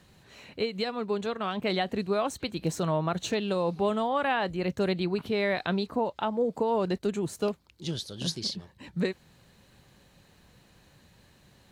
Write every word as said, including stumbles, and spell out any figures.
E diamo il buongiorno anche agli altri due ospiti, che sono Marcello Bonora, direttore di WeCare Amico Amuco, ho detto giusto? Giusto, giustissimo. Beh.